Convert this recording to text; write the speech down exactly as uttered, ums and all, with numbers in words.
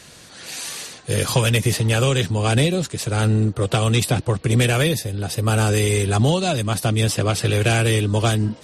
eh, jóvenes diseñadores moganeros que serán protagonistas por primera vez en la Semana de la Moda. Además también se va a celebrar el Mogan